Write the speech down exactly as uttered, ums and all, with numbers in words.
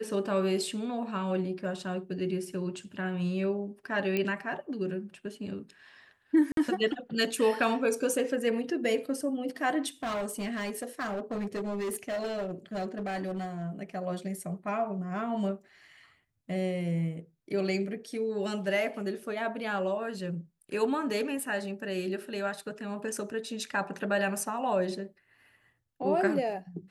pessoa talvez tinha um know-how ali que eu achava que poderia ser útil pra mim, eu, cara, eu ia na cara dura. Tipo assim, eu fazer network é uma coisa que eu sei fazer muito bem, porque eu sou muito cara de pau, assim. A Raíssa fala comigo, teve uma vez que ela, quando ela trabalhou na, naquela loja lá em São Paulo, na Alma, é, eu lembro que o André, quando ele foi abrir a loja, eu mandei mensagem pra ele, eu falei, eu acho que eu tenho uma pessoa pra te indicar pra trabalhar na sua loja. O Olha!